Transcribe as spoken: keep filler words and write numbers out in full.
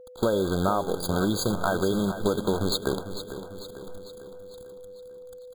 plays, and novels in recent Iranian political history.